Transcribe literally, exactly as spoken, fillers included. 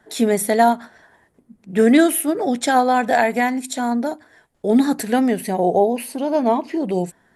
Ki mesela dönüyorsun o çağlarda ergenlik çağında onu hatırlamıyorsun. Ya o, o sırada ne yapıyordu o?